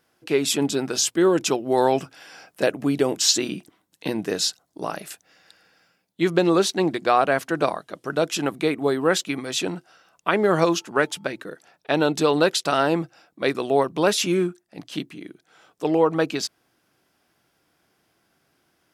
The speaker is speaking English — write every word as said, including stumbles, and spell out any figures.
implications in the spiritual world that we don't see in this life. You've been listening to God After Dark, a production of Gateway Rescue Mission. I'm your host, Rex Baker, and until next time, may the Lord bless you and keep you. The Lord make His